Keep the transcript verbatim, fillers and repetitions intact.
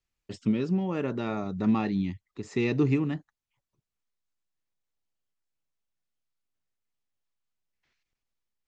Exército mesmo ou era da, da Marinha? Porque você é do Rio, né?